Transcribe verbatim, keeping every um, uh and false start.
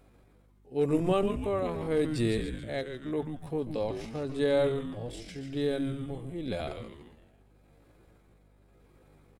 অনুমান করা হয় যে এক লক্ষ দশ হাজার অস্ট্রেলিয়ান মহিলা